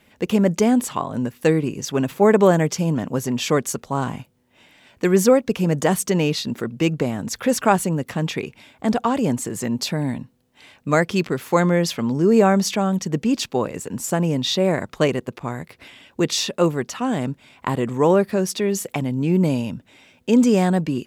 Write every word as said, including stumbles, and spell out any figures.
became a dance hall in the thirties when affordable entertainment was in short supply. The resort became a destination for big bands crisscrossing the country and audiences in turn. Marquee performers from Louis Armstrong to the Beach Boys and Sonny and Cher played at the park, which, over time, added roller coasters and a new name, Indiana Beach.